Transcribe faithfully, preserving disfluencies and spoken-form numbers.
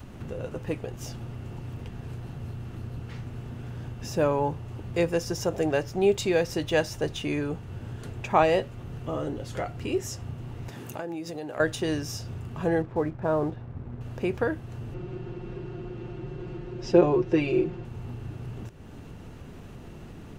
the, the pigments. So if this is something that's new to you, I suggest that you try it on a scrap piece. I'm using an Arches one hundred forty pound paper. So the